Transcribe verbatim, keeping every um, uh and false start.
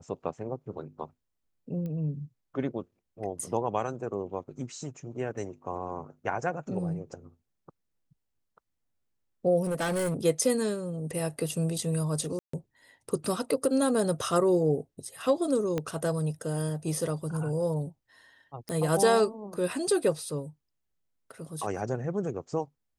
했었다 생각해보니까. 음, 음. 그리고 뭐 그치. 너가 말한 대로 막 입시 준비해야 되니까 야자 같은 거 많이 음. 했잖아. 어, 근데 나는 예체능 대학교 준비 중이어가지고 보통 학교 끝나면은 바로 이제 학원으로 가다 보니까 아, 미술학원으로 아, 나 학원. 야작을 한 적이 없어. 아, 그래가지고 야자를 해본 적이 없어?